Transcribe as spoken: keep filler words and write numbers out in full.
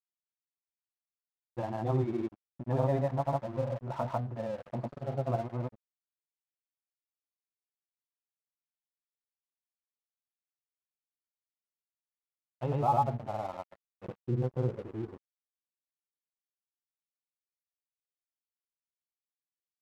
أنا ناوي ناوي لحد حد